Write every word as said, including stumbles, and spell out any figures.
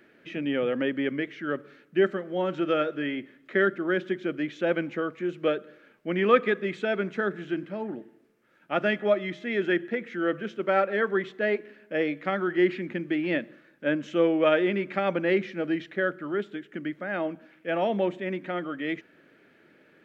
You know, there may be a mixture of different ones of the, the characteristics of these seven churches, but when you look at these seven churches in total, I think what you see is a picture of just about every state a congregation can be in. And so uh, any combination of these characteristics can be found in almost any congregation.